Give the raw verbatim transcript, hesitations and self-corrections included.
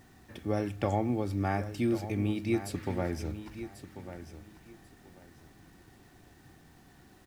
while Tom was Matthew's immediate supervisor.